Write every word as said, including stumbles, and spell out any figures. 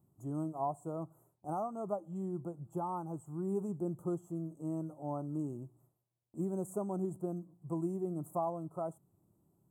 doing also. And I don't know about you, but John has really been pushing in on me, even as someone who's been believing and following Christ